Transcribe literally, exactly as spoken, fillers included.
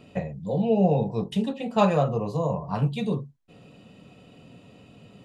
너무 그 핑크핑크하게 만들어서 앉기도